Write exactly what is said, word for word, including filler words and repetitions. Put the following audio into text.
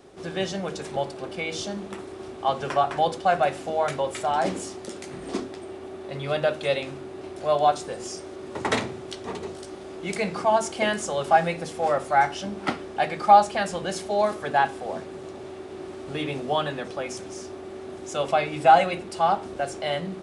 Division, which is multiplication. I'll divide, multiply by four on both sides, and you end up getting, well, watch this. You can cross-cancel, if I make this four a fraction, I could cross-cancel this four for that four, leaving one in their places. So if I evaluate the top, that's n.